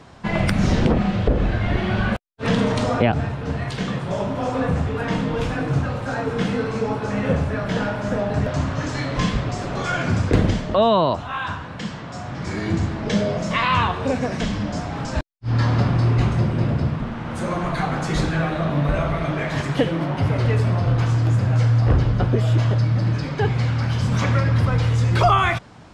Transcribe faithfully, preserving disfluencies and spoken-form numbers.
Ja. Oh. Ow. Oh shit.